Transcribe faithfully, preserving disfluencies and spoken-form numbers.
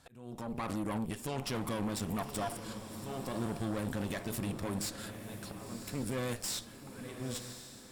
It all gone badly wrong. You thought Joe Gomez had knocked off. You thought that Liverpool weren't going to get the three points. And then Clarence converts. And it was